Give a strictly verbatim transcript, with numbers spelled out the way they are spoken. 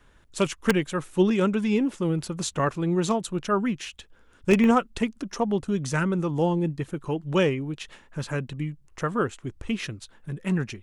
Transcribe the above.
Such critics are fully under the influence of the startling results which are reached. They do not take the trouble to examine the long and difficult way which has had to be traversed with patience and energy.